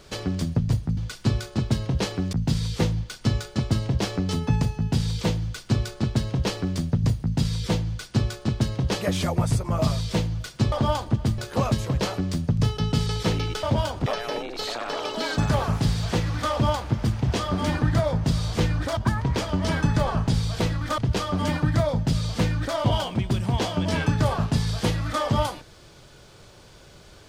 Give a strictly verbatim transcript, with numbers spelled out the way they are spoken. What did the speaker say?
Guess y'all want some, uh, come on, a club joint, huh? Come on, come on, here we go. Come on, here we go. Come on, here we go. Come on, here we go. Come on, me with harmony. Come on.